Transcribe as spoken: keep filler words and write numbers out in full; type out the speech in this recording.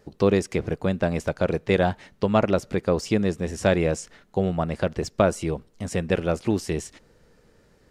Conductores que frecuentan esta carretera tomar las precauciones necesarias, como manejar despacio, encender las luces,